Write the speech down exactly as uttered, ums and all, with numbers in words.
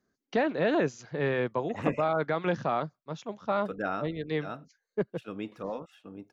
כן, ארז, ברוך הבא גם לך, מה שלומך? תודה, העניינים? שלומי טוב, שלומי